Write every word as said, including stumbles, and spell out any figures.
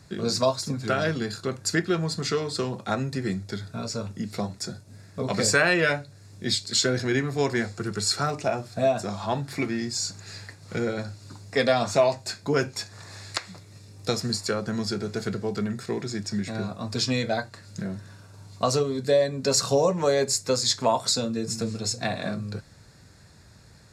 Oder es wächst im Frühling? Teil. Ich glaube, Zwiebeln muss man schon so Ende Winter also. einpflanzen. Okay. Aber Säen ist, stelle ich mir immer vor, wie jemand über das Feld läuft, ja. so hampfelweise, äh, genau. satt, gut. Das müsste ja, dann muss ja der Boden nicht mehr gefroren sein, zum Beispiel. Ja, und der Schnee weg. Ja. Also denn das Korn, das jetzt, das ist gewachsen und jetzt tun wir das ähm,